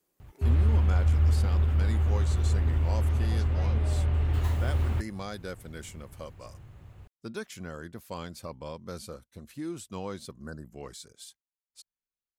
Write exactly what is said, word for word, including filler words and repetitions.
Can you imagine the sound of many voices singing off-key at once? That would be my definition of hubbub. The dictionary defines hubbub as a confused noise of many voices.